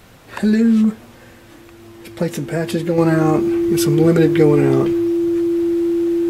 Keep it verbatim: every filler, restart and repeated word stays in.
Hello. Just played some patches going out and some limited going out.